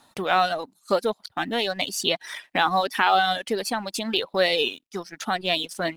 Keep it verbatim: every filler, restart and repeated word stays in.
主要的合作团队有哪些，然后他这个项目经理会就是创建一份